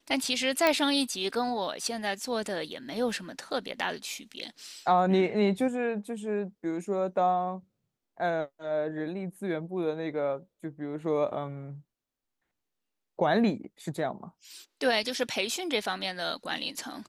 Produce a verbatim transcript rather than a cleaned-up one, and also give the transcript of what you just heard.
但其实再上一级跟我现在做的也没有什么特别大的区别。啊，你你就是就是，比如说当呃呃人力资源部的那个，就比如说嗯，管理是这样吗？对，就是培训这方面的管理层。